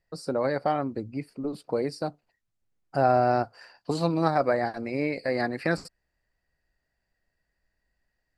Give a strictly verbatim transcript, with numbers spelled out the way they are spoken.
بص، لو هي فعلا بتجيب فلوس كويسة، آه خصوصا ان انا هبقى يعني ايه، يعني في ناس